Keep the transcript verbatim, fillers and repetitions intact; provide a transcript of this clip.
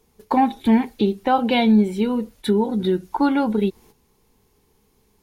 Le canton est organisé autour de Colobry.